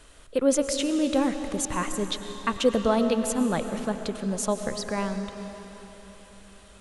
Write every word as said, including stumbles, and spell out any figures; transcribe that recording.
It was extremely dark, this passage, after the blinding sunlight reflected from the sulphurous ground.